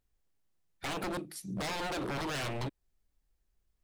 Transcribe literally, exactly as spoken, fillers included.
Kanka bu ben onu da onu beğendim.